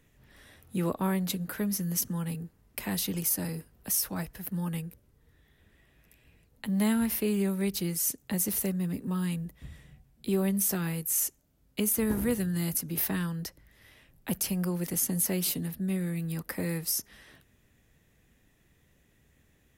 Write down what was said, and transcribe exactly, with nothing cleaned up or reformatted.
You were orange and crimson this morning, casually so, a swipe of morning. And now I feel your ridges as if they mimic mine, your insides. Is there a rhythm there to be found? I tingle with the sensation of mirroring your curves.